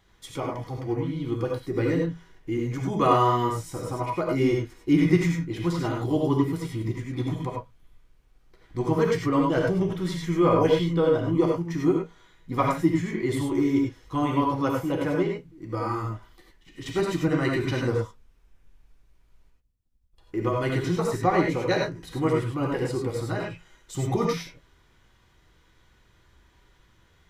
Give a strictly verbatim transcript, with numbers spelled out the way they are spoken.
super important pour lui, il veut pas quitter Bayern. Et du coup, bah, ça, ça marche pas. Et, et il est têtu. Et je pense qu'il a un gros gros défaut, c'est qu'il est têtu, il n'écoute pas. Donc en fait, tu peux l'emmener à Tombouctou si tu veux, à Washington, à New York où tu veux. Il va rester têtu et, son, et quand il va entendre la foule l'acclamer, et ben, je sais pas si tu connais Michael Chandler. Et ben Michael Chandler, c'est pareil, tu regardes, parce que moi je me suis pas intéressé au personnage. Son coach,